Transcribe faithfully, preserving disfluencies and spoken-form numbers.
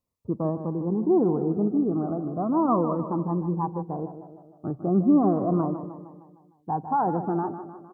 people are like, what are you going to do? Where are you going to be? And we're like, we don't know. Or sometimes we have to say, we're staying here. And like, that's hard if we're not